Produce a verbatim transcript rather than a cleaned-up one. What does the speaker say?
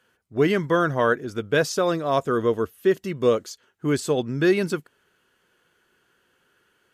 William Bernhardt is the best-selling author of over fifty books who has sold millions of